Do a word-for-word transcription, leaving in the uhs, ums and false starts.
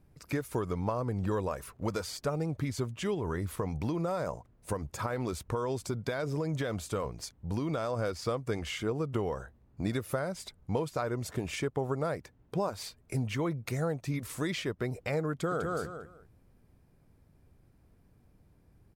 Gift for the mom in your life with a stunning piece of jewelry from Blue Nile. From timeless pearls to dazzling gemstones, Blue Nile has something she'll adore. Need it fast? Most items can ship overnight. Plus, enjoy guaranteed free shipping and returns. Return.